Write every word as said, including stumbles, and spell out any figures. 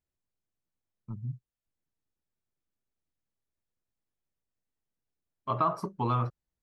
Hı hı. Adam futbol evet.